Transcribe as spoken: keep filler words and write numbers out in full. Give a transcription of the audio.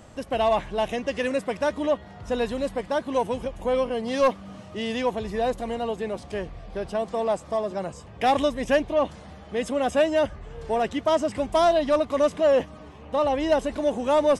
Te esperaba, la gente quería un espectáculo, se les dio un espectáculo, fue un juego reñido y digo felicidades también a los dinos que, que le echaron todas las, todas las ganas. Carlos, mi centro, me hizo una seña, por aquí pasas compadre, yo lo conozco de toda la vida, sé cómo jugamos.